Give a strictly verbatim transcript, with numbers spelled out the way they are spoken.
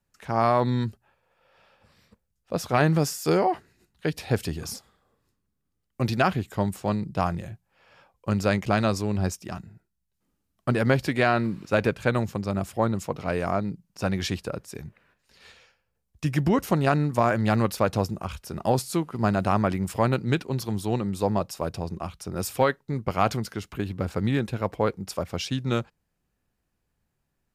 kam was rein, was ja, recht heftig ist. Und die Nachricht kommt von Daniel. Und sein kleiner Sohn heißt Jan. Und er möchte gern seit der Trennung von seiner Freundin vor drei Jahren seine Geschichte erzählen. Die Geburt von Jan war im Januar zweitausendachtzehn. Auszug meiner damaligen Freundin mit unserem Sohn im Sommer zweitausendachtzehn. Es folgten Beratungsgespräche bei Familientherapeuten, zwei verschiedene.